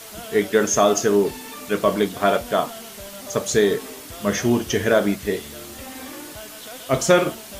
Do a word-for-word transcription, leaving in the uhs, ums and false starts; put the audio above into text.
एक डेढ़ साल से वो रिपब्लिक भारत का सबसे मशहूर चेहरा भी थे। अक्सर